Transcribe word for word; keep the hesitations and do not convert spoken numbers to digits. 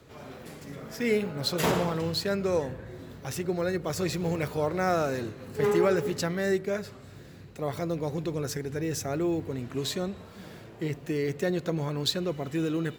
Sí, nosotros estamos anunciando, así como el año pasado hicimos una jornada del Festival de Fichas Médicas, trabajando en conjunto con la Secretaría de Salud, con Inclusión. Este, este año estamos anunciando a partir del lunes